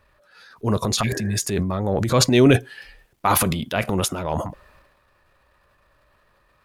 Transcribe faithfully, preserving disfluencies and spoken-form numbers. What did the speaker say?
under kontrakt de næste mange år. Vi kan også nævne, bare fordi der er ikke nogen, der snakker om ham,